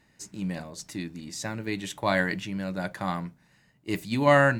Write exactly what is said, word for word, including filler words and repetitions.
emails to the sound of ages choir at gmail dot com. If you are